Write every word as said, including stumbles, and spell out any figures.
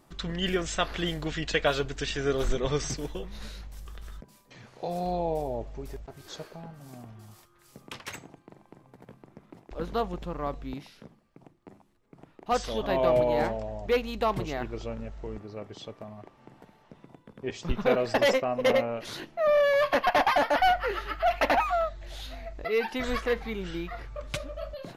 tu milion saplingów i czeka, żeby to się rozrosło. O, pójdę nabić szapana. Znowu to robisz. Chodź Co? tutaj do mnie. Biegnij do mnie. Możliwe, że nie pójdę zabić szatana. Jeśli teraz dostanę... Ja ci wyślę filmik.